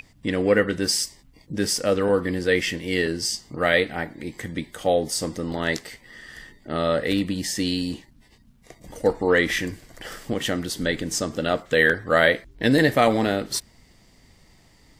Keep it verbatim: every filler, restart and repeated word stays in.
you know, whatever this this other organization is, right? I, it could be called something like uh, A B C Corporation, which I'm just making something up there, right? And then if I want to